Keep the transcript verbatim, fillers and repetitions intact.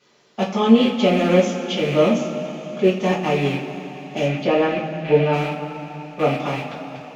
Attorney General's Chambers, Kreta Ayer, and Jalan Bunga Rampai.